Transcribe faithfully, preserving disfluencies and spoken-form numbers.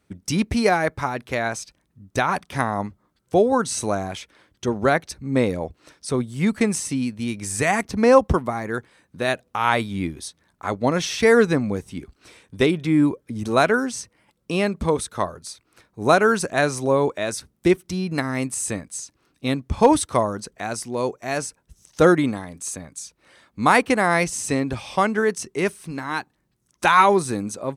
dpipodcast.com forward slash direct mail so you can see the exact mail provider that I use. I want to share them with you. They do letters and postcards. Letters as low as fifty-nine cents and postcards as low as thirty-nine cents. Mike and I send hundreds, if not thousands, of